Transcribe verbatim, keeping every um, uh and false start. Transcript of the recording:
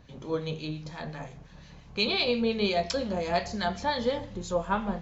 intoni eyithandayo. Ngenye imini yacinga yathi namhlanje ndizohamba